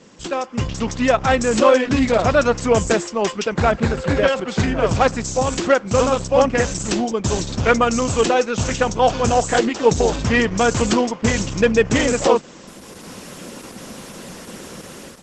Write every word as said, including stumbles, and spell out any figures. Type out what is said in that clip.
Starten, such dir eine neue Liga. Hat er dazu am besten aus mit einem kleinen Penis wie der mit China. Das heißt nicht Spawn-Crappen, sondern Spawn-Cappen, du Hurensohn. Wenn man nur so leise spricht, dann braucht man auch kein Mikrofon. Geh mal zum Logopäden, nimm den Penis aus.